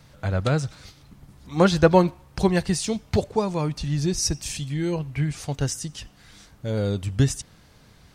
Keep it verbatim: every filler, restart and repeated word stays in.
à la base. Moi, j'ai d'abord une première question. Pourquoi avoir utilisé cette figure du fantastique, euh, du bestiaire ?